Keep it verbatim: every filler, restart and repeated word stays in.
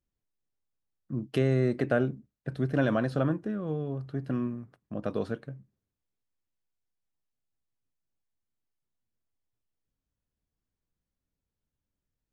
¿Qué, qué tal? ¿Estuviste en Alemania solamente o estuviste en... como está todo cerca?